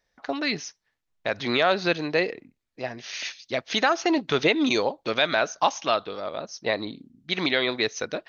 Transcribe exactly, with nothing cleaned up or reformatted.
Farkındayız. Ya dünya üzerinde yani f- ya Fidan seni dövemiyor, dövemez, asla dövemez. Yani bir milyon yıl geçse de.